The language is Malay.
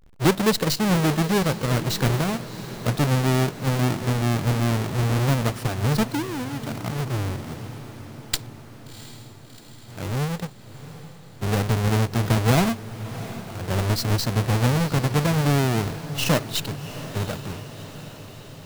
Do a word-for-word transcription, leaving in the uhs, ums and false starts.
Dia tulis kat sini nombor tiga uh, Iskandar, lepas tu nombor nombor nombor nombor nombor enam Ghaffan. Yang satu bila ada mula-mula gagal, dalam masa-masa bergagal kadang-kadang dia short sikit, dia tak perlu.